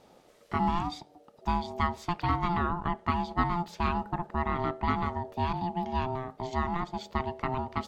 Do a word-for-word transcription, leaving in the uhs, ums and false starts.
A més, des del segle dinou, el País Valencià incorpora la Plana d'Utiel i Villena, zones històricament castellanes.